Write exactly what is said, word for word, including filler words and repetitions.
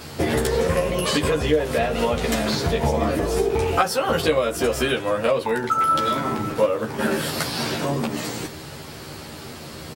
Because you had bad luck and had sticks on it. I still don't understand why that C L C didn't work. That was weird. Yeah. Whatever.